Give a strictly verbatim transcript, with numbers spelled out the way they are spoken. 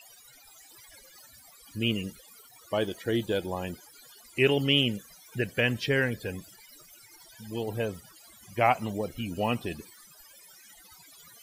meaning by the trade deadline, it'll mean that Ben Cherington will have gotten what he wanted